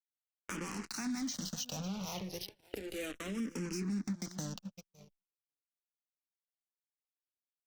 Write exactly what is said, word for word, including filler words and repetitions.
Aber auch drei Menschenverstände haben sich in der rauen Umgebung entwickelt.